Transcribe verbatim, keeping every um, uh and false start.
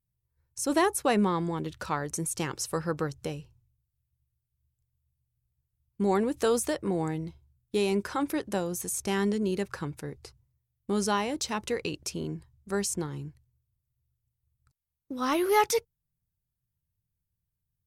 So that's why Mom wanted cards and stamps for her birthday. Mourn with those that mourn, yea, and comfort those that stand in need of comfort. Mosiah chapter eighteen, verse nine. Why do we have to